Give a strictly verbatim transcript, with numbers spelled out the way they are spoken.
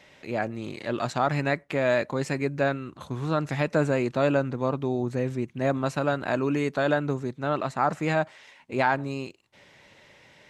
يعني الاسعار هناك آه، كويسه جدا، خصوصا في حته زي تايلاند برضو زي فيتنام مثلا. قالوا لي تايلاند وفيتنام الاسعار فيها يعني